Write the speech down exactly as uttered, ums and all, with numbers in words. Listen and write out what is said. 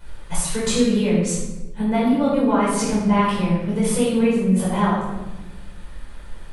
Rest for two years, and then you will be wise to come back here for the same reasons of health.